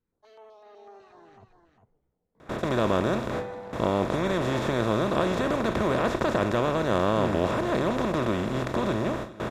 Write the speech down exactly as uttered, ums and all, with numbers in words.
입니다만은 어, 국민의힘 지지층에서는 아 이재명 대표 왜 아직까지 안 잡아가냐 뭐 하냐 이런 분들도 있거든요.